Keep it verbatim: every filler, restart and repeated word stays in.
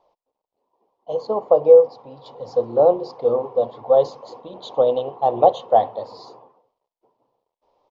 Esophageal speech is a learned skill that requires speech training and much practice.